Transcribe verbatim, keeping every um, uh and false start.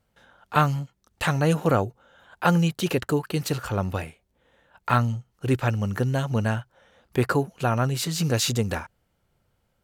आं थांनाय हराव आंनि टिकेटखौ केन्सेल खालामबाय। आं रिफान्ड मोनगोन ना मोना बेखौ लानानैसो जिंगा सिदों दा।